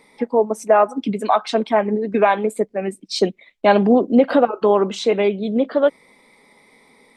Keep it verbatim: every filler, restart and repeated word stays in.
olması lazım ki bizim akşam kendimizi güvenli hissetmemiz için. Yani bu ne kadar doğru bir şey ve ne kadar